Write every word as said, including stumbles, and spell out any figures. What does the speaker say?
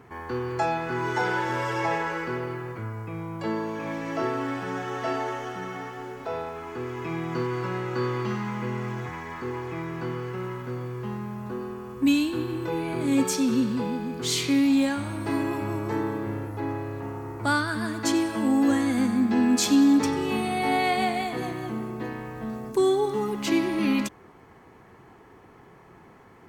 明月几时有？把酒问青天，不知。